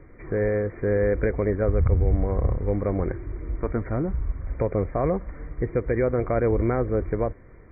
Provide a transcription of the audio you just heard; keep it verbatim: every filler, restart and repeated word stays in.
Se, se preconizează că vom, vom rămâne. Tot în sală? Tot în sală. Este o perioadă în care urmează ceva